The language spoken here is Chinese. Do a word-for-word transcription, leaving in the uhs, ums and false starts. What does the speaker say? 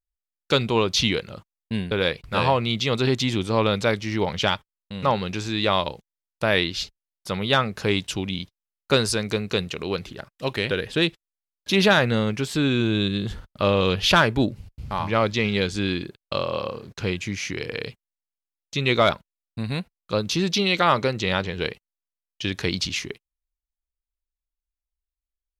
更多的气源了，嗯，对不对？然后你已经有这些基础之后呢，再继续往下，嗯、那我们就是要在怎么样可以处理更深跟更久的问题啊 ？OK， 对不对？所以接下来呢，就是呃下一步比较建议的是呃可以去学进阶高氧，嗯哼，呃其实进阶高氧跟减压潜水就是可以一起学。